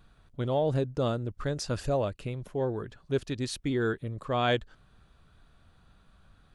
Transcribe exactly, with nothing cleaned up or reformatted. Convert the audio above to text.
When all had done, the Prince Hafela came forward, lifted his spear, and cried,